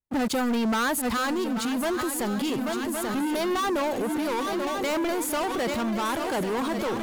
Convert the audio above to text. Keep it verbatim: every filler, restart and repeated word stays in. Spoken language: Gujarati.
ભજવણીમાં સ્થાનિક જીવંત સંગીત મેલાનો ઉપયોગ તેમણે સૌ પ્રથમવાર કર્યો હતો.